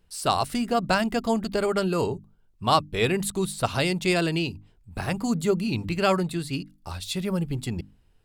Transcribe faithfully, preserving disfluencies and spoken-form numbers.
సాఫీగా bank account తెరవడంలో మా పేరెంట్స్కు సహాయం చేయాలని బ్యాంకు ఉద్యోగి ఇంటికి రావడం చూసి ఆశ్చర్యమనిపించింది.